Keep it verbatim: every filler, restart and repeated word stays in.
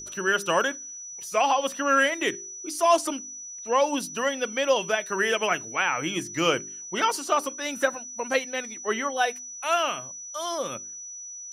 his career started. We saw how his career ended. We saw some throws during the middle of that career that were like, wow, he is good. We also saw some things that from, from Peyton Manning where you're like, uh, uh.